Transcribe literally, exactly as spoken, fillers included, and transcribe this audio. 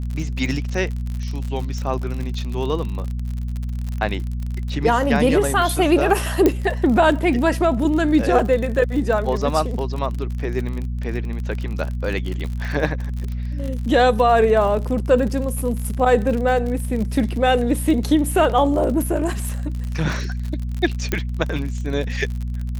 biz birlikte şu zombi salgınının içinde olalım mı? Hani ikimiz yani yan gelirsen sevinirim. Da... ben tek başıma bununla mücadele evet. edemeyeceğim. O zaman çünkü. o zaman dur pelerinimi pelerinimi takayım da öyle geleyim. Gel bari ya, kurtarıcı mısın, Spiderman misin, Türkmen misin, kimsen Allah'ını seversen. Türkmen misine